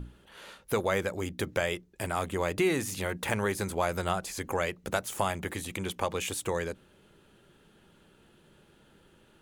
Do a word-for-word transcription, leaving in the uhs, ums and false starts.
the way that we debate and argue ideas, you know, ten reasons why the Nazis are great, but that's fine because you can just publish a story that